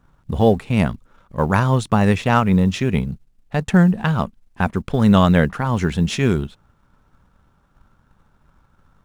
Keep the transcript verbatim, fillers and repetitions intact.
The whole camp, aroused by the shouting and shooting, had turned out after pulling on their trousers and shoes.